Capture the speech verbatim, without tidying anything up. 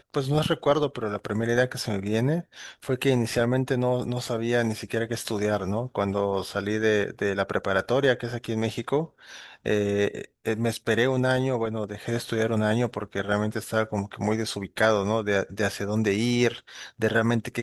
Pues no recuerdo, pero la primera idea que se me viene fue que inicialmente no, no sabía ni siquiera qué estudiar, ¿no? Cuando salí de, de la preparatoria, que es aquí en México, eh, eh, me esperé un año, bueno, dejé de estudiar un año porque realmente estaba como que muy desubicado, ¿no? De, de hacia dónde ir, de realmente qué